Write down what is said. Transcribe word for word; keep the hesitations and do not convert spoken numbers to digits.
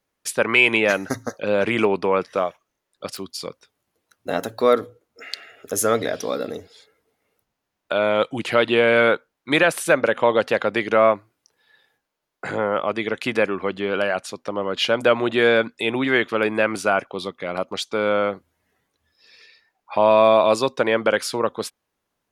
miszter Manian uh, reloadolta a cuccot. De hát akkor ezzel meg lehet oldani. Uh, úgyhogy uh, mire ezt az emberek hallgatják, addigra addigra kiderül, hogy lejátszottam-e vagy sem, de amúgy én úgy vagyok vele, hogy nem zárkozok el. Hát most ha az ottani emberek szórakoztatnak